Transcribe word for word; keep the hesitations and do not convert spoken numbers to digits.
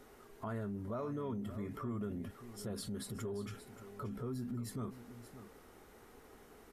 "I am well known to be prudent," says Mister George, composedly smoking.